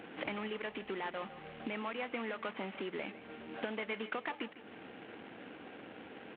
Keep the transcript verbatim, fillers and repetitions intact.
en un libro titulado Memorias de un loco sensible, donde dedicó capítulos